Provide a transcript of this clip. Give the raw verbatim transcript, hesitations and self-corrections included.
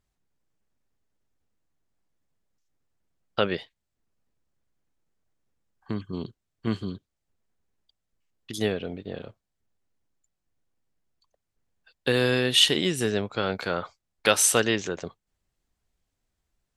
Tabii. Hı hı. Hı hı. Biliyorum, biliyorum. Ee, şey izledim kanka. Gassal'i izledim.